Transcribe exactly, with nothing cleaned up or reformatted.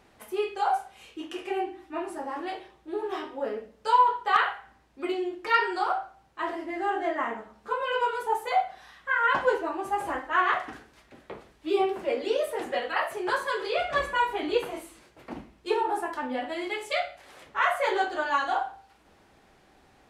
¿Y qué creen? Vamos a darle una vueltota brincando alrededor del aro. ¿Cómo lo vamos a hacer? Ah, pues vamos a saltar bien felices, ¿verdad? Si no sonríen, no están felices. Y vamos a cambiar de dirección hacia el otro lado.